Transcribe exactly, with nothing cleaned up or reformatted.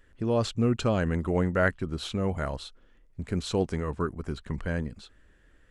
He lost no time in going back to the snow house and consulting over it with his companions.